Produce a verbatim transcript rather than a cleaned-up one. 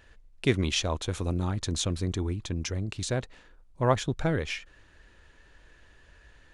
"Give me shelter for the night and something to eat and drink," he said, "or I shall perish."